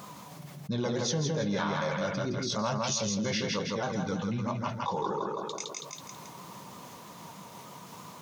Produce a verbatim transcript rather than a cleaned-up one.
Nella versione italiana i relativi personaggi sono invece doppiati da Tonino Accorro.